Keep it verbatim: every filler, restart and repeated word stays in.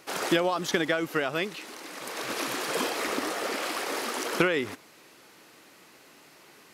You know what, I'm just going to go for it, I think. Three.